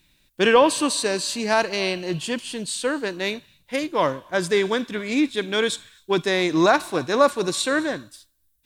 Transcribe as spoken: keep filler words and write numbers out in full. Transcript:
But it also says she had an Egyptian servant named Hagar. As they went through Egypt, notice what they left with. They left with a servant.